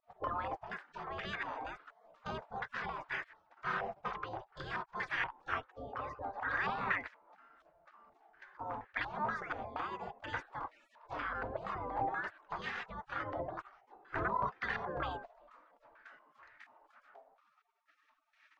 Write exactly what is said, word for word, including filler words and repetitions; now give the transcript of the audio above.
nuestras habilidades y fortalezas para servir y apoyar a quienes nos rodean. Cumplemos la ley de Cristo, llamándonos y ayudándonos mutuamente.